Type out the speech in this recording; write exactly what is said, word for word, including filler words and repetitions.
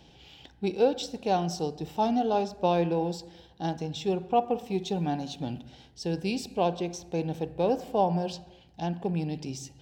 We urge the Council to finalise bylaws and ensure proper future management, so these projects benefit both farmers and communities.